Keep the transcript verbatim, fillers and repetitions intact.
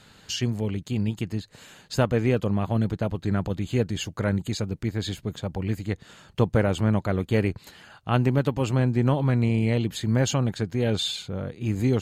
Συμβολική νίκη της στα πεδία των μαχών έπειτα από την αποτυχία της ουκρανικής αντεπίθεσης που εξαπολύθηκε το περασμένο καλοκαίρι. Αντιμέτωπος με εντυνόμενη έλλειψη μέσων εξαιτίας ιδίως